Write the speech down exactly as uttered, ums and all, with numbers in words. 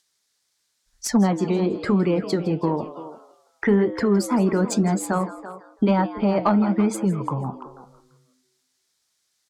송아지를 둘에 쪼개고 그 두 사이로 지나서 내 앞에 언약을 세우고